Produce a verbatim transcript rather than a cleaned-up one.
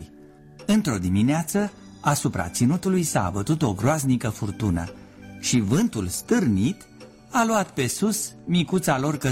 Într-o dimineață, asupra ținutului s-a abătut o groaznică furtună și vântul stârnit a luat pe sus micuța lor